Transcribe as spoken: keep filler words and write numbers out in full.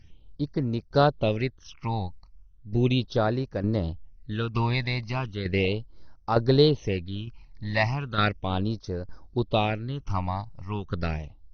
इक निक्का त्वरित स्ट्रोक बुरी चाल्ली कन्नै लदोए दे ज्हाजै दे अगले हिस्से गी लहरदार पानी च उतारने थमां रोकदा ऐ।